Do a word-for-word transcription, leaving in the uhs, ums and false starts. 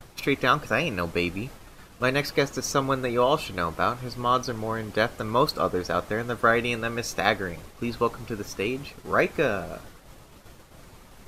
Straight down, because I ain't no baby. My next guest is someone that you all should know about. His mods are more in-depth than most others out there, and the variety in them is staggering. Please welcome to the stage, Rika!